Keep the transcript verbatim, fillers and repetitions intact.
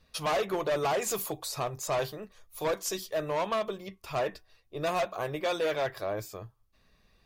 Schweige- oder Leisefuchs-Handzeichen freut sich enormer Beliebtheit innerhalb einiger Lehrerkreise.